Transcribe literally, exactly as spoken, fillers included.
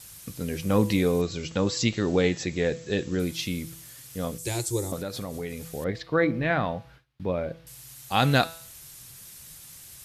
And there's no deals. There's no secret way to get it really cheap. You know, that's what I'm, that's what I'm waiting for. It's great now, but I'm not